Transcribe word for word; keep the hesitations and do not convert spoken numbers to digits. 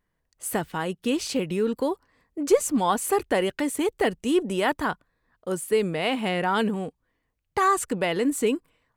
صفائی کے شیڈول کو جس مؤثر طریقے سے ترتیب دیا تھا اس سے میں حیران ہوں۔ Task balancing